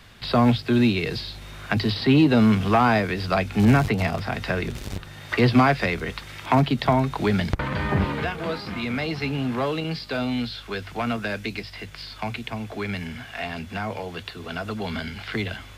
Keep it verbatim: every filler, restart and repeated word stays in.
songs through the years, and to see them live is like nothing else, I tell you. Here's my favorite, Honky Tonk Women. That was the amazing Rolling Stones with one of their biggest hits, Honky Tonk Women. And now over to another woman, Frida.